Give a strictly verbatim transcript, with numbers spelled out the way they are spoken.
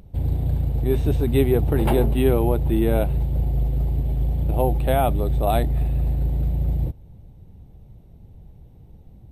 I guess this will give you a pretty good view of what the uh, the whole cab looks like.